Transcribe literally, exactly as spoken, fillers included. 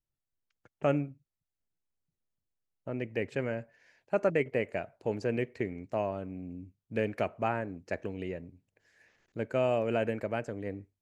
ตอนตอนเด็กๆใช่ไหมถ้าตอนเด็กๆอ่ะผมจะนึกถึงตอนเดินกลับบ้านจากโรงเรียนแล้วก็เวลาเดินกลับบ้านจากโรงเรียน